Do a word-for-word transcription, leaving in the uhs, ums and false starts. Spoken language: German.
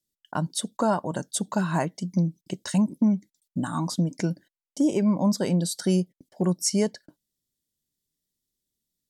an Zucker oder zuckerhaltigen Getränken, Nahrungsmitteln, die eben unsere Industrie produziert